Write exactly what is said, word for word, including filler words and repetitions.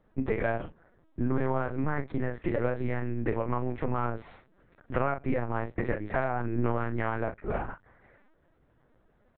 integrar nuevas máquinas que ya lo hacían de forma mucho más rápida, más especializada, no dañaban la, la,